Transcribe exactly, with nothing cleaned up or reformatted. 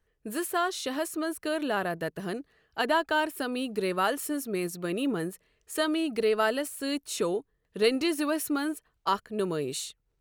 زٕ ساس شےٚ ہَس منٛز کٔر لارا دتہ ہن اداکار سمی گریوال سنٛز میزبٲنی منٛز سمی گریوالَس سۭتۍ شو ریڈیزوسَس منٛز اکھ نُمٲیش۔